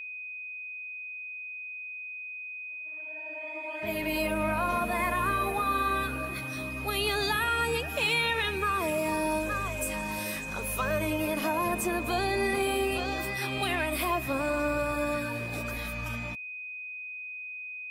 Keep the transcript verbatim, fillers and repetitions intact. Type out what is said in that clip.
Baby, you're all that I want. When you're lying here in my arms, I'm finding it hard to believe we're in heaven.